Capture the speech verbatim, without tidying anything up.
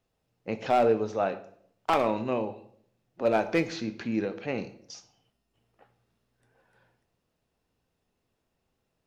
And Kylie was like, I don't know, but I think she peed her pants.